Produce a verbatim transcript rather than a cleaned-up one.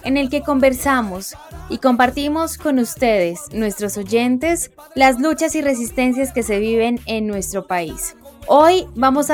en el que conversamos y compartimos con ustedes, nuestros oyentes, las luchas y resistencias que se viven en nuestro país. Hoy vamos a